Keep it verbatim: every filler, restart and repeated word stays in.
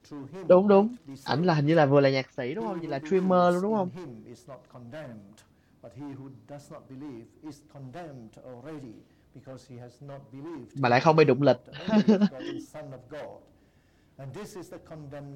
Đúng đúng, ảnh là hình như là vừa là nhạc sĩ đúng không, như là streamer luôn đúng không? Mà lại không bị đụng lịch.